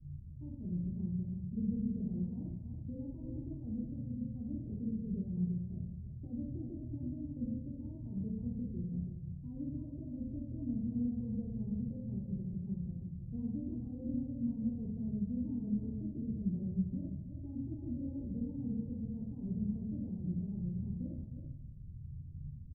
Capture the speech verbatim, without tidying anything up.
পেশাগত তালিকাটা বিজ্ঞপ্তিতে বলা হয় জেলা পরিষদের সদস্য নিয়োগ হবে অতিরিক্ত জেলা ম্যাজিস্ট্রেট। সদস্য হিসেবে থাকবেন পরিচ্ছন্ন পাবলিক প্রসিকিউটর। আইন উপদেষ্টার নেতৃত্বে মন্ত্রণালয় পর্যায়ের কমিটিতে ছয় সদস্য থাকবেন। রাজ্যকে অবৈধভাবে মামলা প্রত্যাহারের জন্য আগামী একত্রিশে ডিসেম্বরের মধ্যে সংশ্লিষ্ট জেলার জেলা ম্যাজিস্ট্রেটের কাছে আবেদনপত্র জমা দিতে হবে। সাথে